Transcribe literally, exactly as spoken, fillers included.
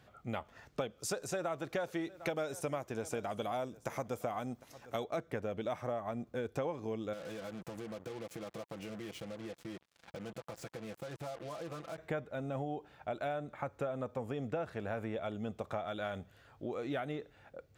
نعم. طيب سيد عبد الكافي، كما استمعت إلى السيد عبد العال تحدث عن أو أكد بالأحرى عن توغل يعني تنظيم الدولة في الأطراف الجنوبية الشمالية في المنطقة السكنية الثالثة، وأيضا أكد أنه الآن حتى أن التنظيم داخل هذه المنطقة الآن. يعني